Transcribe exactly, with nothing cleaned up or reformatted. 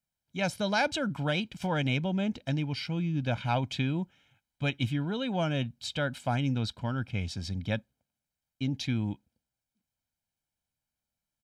Yes, the labs are great for enablement, and they will show you the how-to. But if you really want to start finding those corner cases and get into